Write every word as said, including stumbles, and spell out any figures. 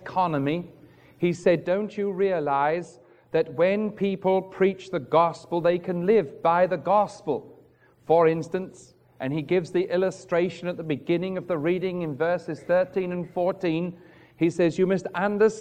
economy. He said, don't you realize that when people preach the gospel, they can live by the gospel? For instance, and he gives the illustration at the beginning of the reading in verses thirteen and fourteen, he says, you must understand